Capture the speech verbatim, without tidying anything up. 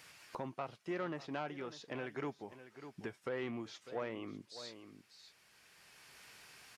Compartieron escenarios en el grupo The Famous Flames.